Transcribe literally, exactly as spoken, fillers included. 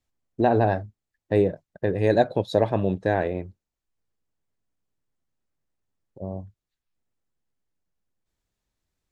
لا لا، هي هي الاكوا بصراحه ممتعه يعني. اه.